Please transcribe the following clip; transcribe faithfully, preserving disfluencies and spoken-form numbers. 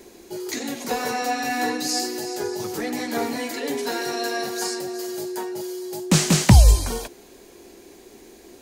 Good vibes, we're bringing on the good vibes.